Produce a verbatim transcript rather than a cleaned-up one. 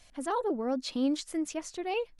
Has all the world changed since yesterday?